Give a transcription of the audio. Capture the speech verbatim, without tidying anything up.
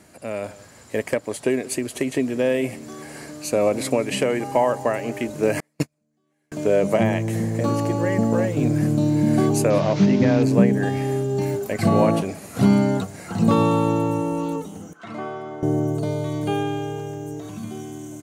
Uh, had a couple of students he was teaching today, so I just wanted to show you the part where I emptied the the vac, and it's getting ready to rain. So I'll see you guys later. Thanks for watching.